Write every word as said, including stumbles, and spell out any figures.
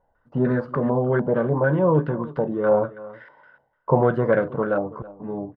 ¿Tienes cómo volver a Alemania o te gustaría cómo llegar a otro lado? Como